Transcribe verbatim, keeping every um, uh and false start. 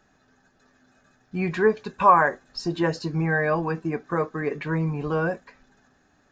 "You drift apart," suggested Muriel with the appropriate dreamy look.